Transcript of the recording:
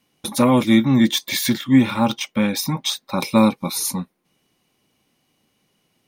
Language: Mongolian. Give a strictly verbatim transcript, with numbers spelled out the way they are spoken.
Заавал ирнэ гэж тэсэлгүй харж байсан ч талаар болсон.